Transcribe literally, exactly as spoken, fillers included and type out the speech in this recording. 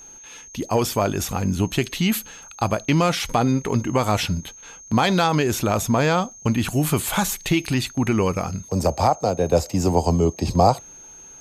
Die Auswahl ist rein subjektiv, aber immer spannend und überraschend. Mein Name ist Lars Meyer und ich rufe fast täglich gute Leute an. Unser Partner, der das diese Woche möglich macht,